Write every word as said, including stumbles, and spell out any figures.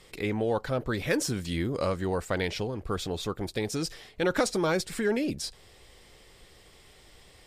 a more comprehensive view of your financial and personal circumstances and are customized for your needs.